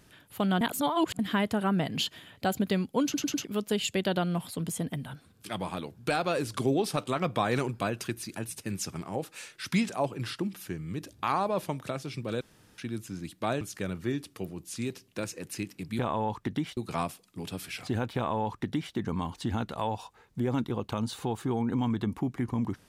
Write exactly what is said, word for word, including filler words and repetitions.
Von Natur aus ein heiterer Mensch. Das mit dem Unschuld wird sich später dann noch so ein bisschen ändern. Aber hallo, Berber ist groß, hat lange Beine und bald tritt sie als Tänzerin auf, spielt auch in Stummfilmen mit, aber vom klassischen Ballett verabschiedet sie sich bald, ist gerne wild, provoziert, das erzählt ihr Bio- ja auch Gedicht- Biograf Lothar Fischer. Sie hat ja auch Gedichte gemacht, sie hat auch während ihrer Tanzvorführungen immer mit dem Publikum gesprochen.